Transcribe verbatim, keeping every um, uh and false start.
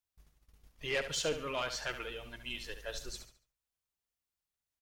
The episode relies heavily on the music as this